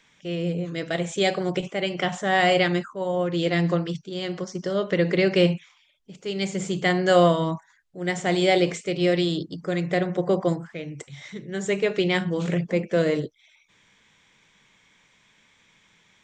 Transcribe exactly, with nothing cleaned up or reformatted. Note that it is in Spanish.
que me parecía como que estar en casa era mejor y eran con mis tiempos y todo, pero creo que estoy necesitando una salida al exterior y, y conectar un poco con gente. No sé qué opinás vos respecto del...